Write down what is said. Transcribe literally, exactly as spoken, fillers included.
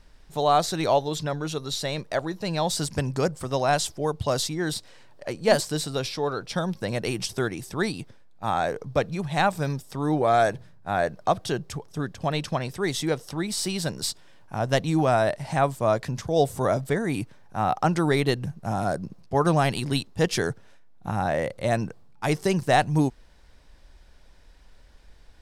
velocity, all those numbers are the same. Everything else has been good for the last four plus years. Uh, yes, this is a shorter term thing at age thirty-three, uh, but you have him through uh, uh, up to t- through twenty twenty-three. So you have three seasons uh, that you uh, have uh, control for a very uh, underrated, uh, borderline elite pitcher, uh, and I think that move.